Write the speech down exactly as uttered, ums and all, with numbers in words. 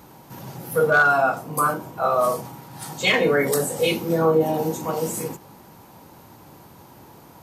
for the month of January was eight million twenty-six